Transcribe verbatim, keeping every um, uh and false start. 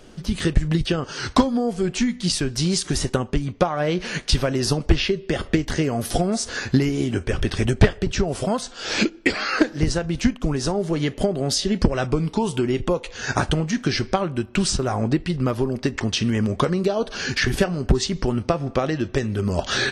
républicain. Comment veux-tu qu'ils se disent que c'est un pays pareil qui va les empêcher de perpétrer en France, les, de perpétrer, de perpétuer en France les habitudes qu'on les a envoyés prendre en Syrie pour la bonne cause de l'époque. Attendu que je parle de tout cela, en dépit de ma volonté de continuer mon coming out, je vais faire mon possible pour ne pas vous parler de peine de mort.